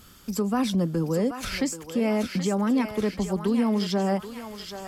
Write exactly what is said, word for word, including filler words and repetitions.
Bardzo ważne były wszystkie działania, które powodują, że